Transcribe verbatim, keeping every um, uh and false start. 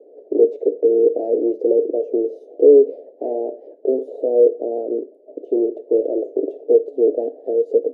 which could be uh, used to make mushroom stew. Uh, also, um, you need wood, unfortunately, to do that, uh, so the